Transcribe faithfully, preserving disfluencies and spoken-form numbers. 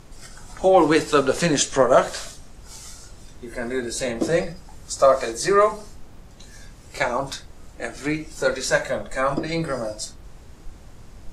whole width of the finished product. You can do the same thing. Start at zero, count every thirty seconds, count the increments.